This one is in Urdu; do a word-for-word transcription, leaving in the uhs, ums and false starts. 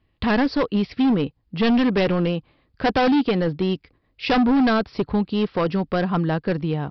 اٹھارہ سو عیسوی میں جنرل بیروں نے کھتولی کے نزدیک شمبھو ناتھ سکھوں کی فوجوں پر حملہ کر دیا۔